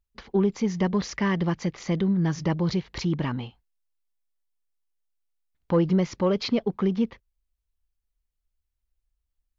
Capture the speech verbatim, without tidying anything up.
v ulici Zdabořská dvacet sedm na Zdaboři v Příbrami. Pojďme společně uklidit